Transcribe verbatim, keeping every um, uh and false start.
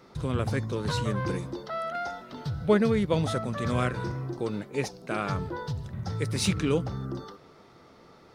Con el afecto de siempre. Bueno, y vamos a continuar con esta, este ciclo